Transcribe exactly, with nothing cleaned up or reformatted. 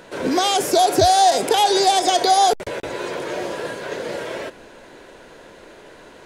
Masote, Kaliagado.